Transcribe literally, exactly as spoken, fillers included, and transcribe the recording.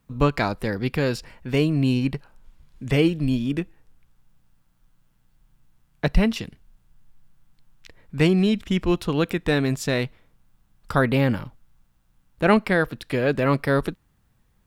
book out there because they need, they need attention. They need people to look at them and say, Cardano. They don't care if it's good. They don't care if it.